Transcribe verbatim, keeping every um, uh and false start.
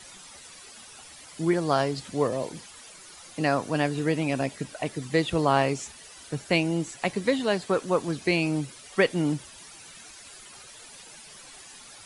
realized world. You know, when I was reading it, I could I could visualize the things. I could visualize what, what was being written